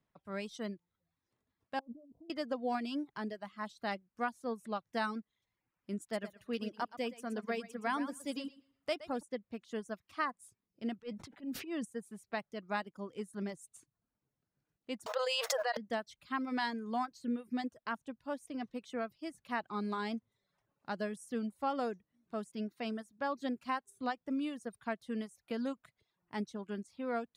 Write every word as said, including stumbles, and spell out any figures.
operation. Belgium heeded the warning under the hashtag Brussels lockdown. Instead of tweeting updates on the raids around the city, they posted pictures of cats in a bid to confuse the suspected radical Islamists. It's believed that a Dutch cameraman launched the movement after posting a picture of his cat online. Others soon followed, posting famous Belgian cats like the muse of cartoonist Geluk and children's hero